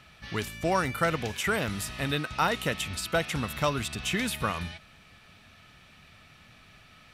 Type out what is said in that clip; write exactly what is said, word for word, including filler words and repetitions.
With four incredible trims and an eye-catching spectrum of colors to choose from,